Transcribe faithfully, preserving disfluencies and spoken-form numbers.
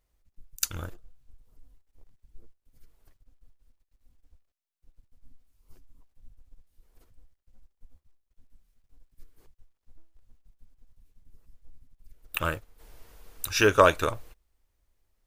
Ouais. Ouais. Je suis d'accord avec toi.